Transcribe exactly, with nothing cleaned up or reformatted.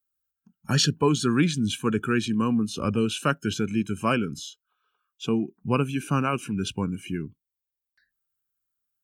I suppose the reasons for the crazy moments are those factors that lead to violence. So what have you found out from this point of view?